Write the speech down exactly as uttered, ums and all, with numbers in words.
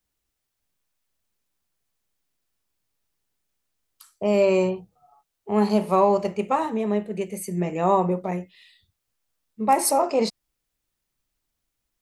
É, uma revolta, tipo, ah, minha mãe podia ter sido melhor, meu pai. Mas só que eles